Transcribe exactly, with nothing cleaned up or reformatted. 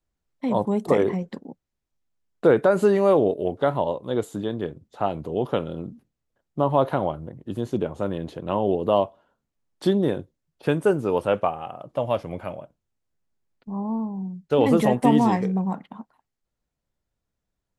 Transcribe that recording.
它也不哦，会改对太多。对，但是因为我我刚好那个时间点差很多，我可能漫画看完了已经是两三年前，然后我到今年前阵子我才把动画全部看完，哦，所以我是那你觉得动从第一集的。画还是漫画比较好看？